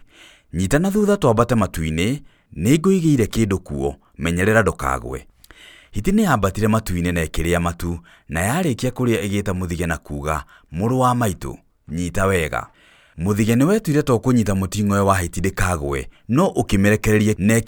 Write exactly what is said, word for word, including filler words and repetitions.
Nyitana thutha twambate matu-inĩ, nĩ ngũigĩire kĩndũ kuo, menyerera ndũkagwe. Hiti nĩ yambatire matu-inĩ na ĩkĩrĩa matu, na yarĩkia kũrĩa ĩgĩĩta Mũthige na kuuga, mũrũ wa maitũ, nyita wega. Mũthige nĩ wetuire to kũnyita mũting'oe wa Hiti ndĩkagwe, no ũkĩmĩrekererie na